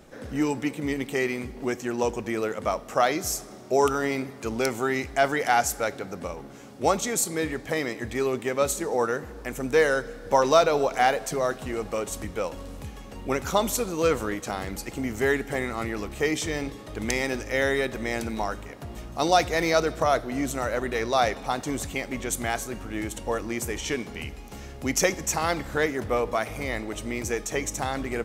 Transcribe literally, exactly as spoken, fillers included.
You will be communicating with your local dealer about price, ordering, delivery, every aspect of the boat. Once you have submitted your payment, your dealer will give us your order, and from there, Barletta will add it to our queue of boats to be built. When it comes to delivery times, it can be very dependent on your location, demand in the area, demand in the market. Unlike any other product we use in our everyday life, pontoons can't be just massively produced, or at least they shouldn't be. We take the time to create your boat by hand, which means that it takes time to get a